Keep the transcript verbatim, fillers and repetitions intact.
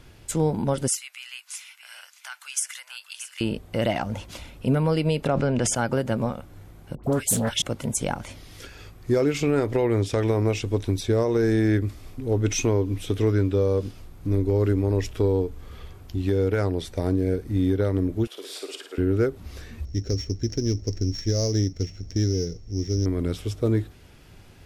su možda svi bili tako iskreni ili realni. Imamo li mi problem da sagledamo koji su naši potencijali? Ja lično nemam problem da sagledam naše potencijale i obično se trudim da govorim ono što je realno stanje i realne mogućnosti srpske privrede. I kad su u pitanju potencijali i perspektive u zemljama nesvrstanih,